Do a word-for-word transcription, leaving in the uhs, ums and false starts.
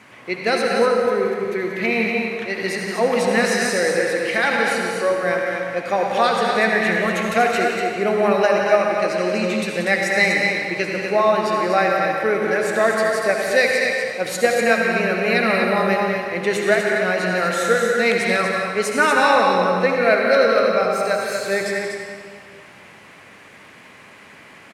It doesn't work through, through pain. It isn't always necessary. There's a catalyst program they call positive energy. Once you touch it, you don't want to let it go because it'll lead you to the next thing, because the qualities of your life will improve. And that starts at step six of stepping up and being a man or a woman and just recognizing there are certain things. Now, it's not all of them. The thing that I really love about step six